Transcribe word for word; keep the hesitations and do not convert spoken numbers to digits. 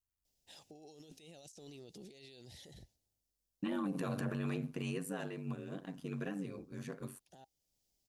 Ou, ou não tem relação nenhuma, tô viajando. Não, então, eu trabalhei numa empresa alemã aqui no Brasil. Eu, já, eu